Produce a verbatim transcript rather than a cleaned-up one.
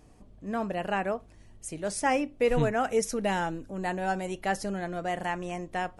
Nombre raro, si los hay, pero bueno, es una, una nueva medicación, una nueva herramienta